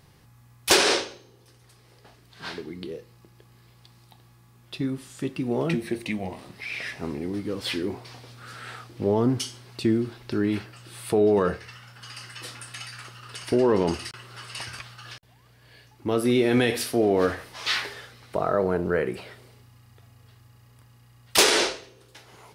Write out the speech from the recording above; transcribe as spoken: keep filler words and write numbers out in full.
How did we get? two fifty-one? two fifty-one. How many did we go through? One, two, three, four. Four of them. Muzzy M X four. Fire when ready.